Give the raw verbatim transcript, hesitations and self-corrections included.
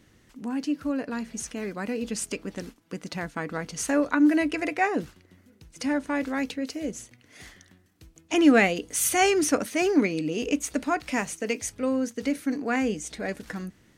Why do you call it Life is Scary? Why don't you just stick with the with the Terrified Writer? So I'm going to give it a go. The Terrified Writer it is. Anyway, same sort of thing really. It's the podcast that explores the different ways to overcome